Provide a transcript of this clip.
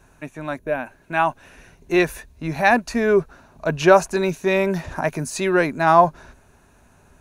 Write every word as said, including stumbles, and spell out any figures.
anything like that. Now, if you had to adjust anything, I can see right now